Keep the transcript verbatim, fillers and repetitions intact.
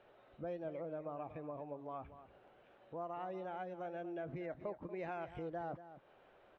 بين العلماء رحمهم الله. ورأينا أيضا أن في حكمها خلاف،